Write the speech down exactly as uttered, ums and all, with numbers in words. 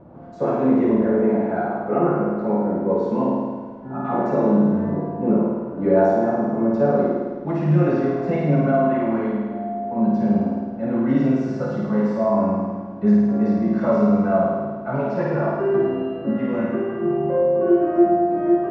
So I'm going to give them everything I have, but I'm not going to come up here and blow smoke. I'm going to tell them, you know, you ask me, I'm, I'm going to tell you. What you're doing is you're taking the melody away from the tune. And the reason this is such a great song is, is because of the melody. I mean, check it out. You're going to...